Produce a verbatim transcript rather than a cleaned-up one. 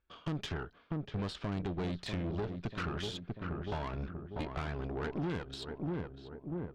Hunter, Hunter must find a way to lift the curse on the island where it lives.